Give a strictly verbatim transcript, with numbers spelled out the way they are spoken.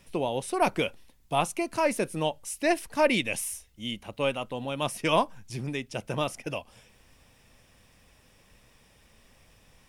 とはおそらくバスケ解説のステフ・カリーです。いい例えだと思いますよ。自分で言っちゃってますけど。